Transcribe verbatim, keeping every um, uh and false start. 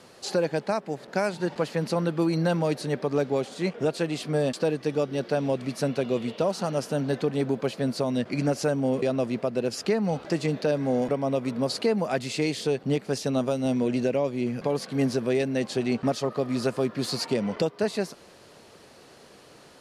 czterech etapów. Każdy poświęcony był innemu ojcu niepodległości. Zaczęliśmy cztery tygodnie temu od Wicentego Witosa. Następny turniej był poświęcony Ignacemu Janowi Paderewskiemu. Tydzień temu Romanowi Dmowskiemu, a dzisiejszy niekwestionowanemu liderowi Polski międzywojennej, czyli marszałkowi Józefowi Piłsudskiemu. To też jest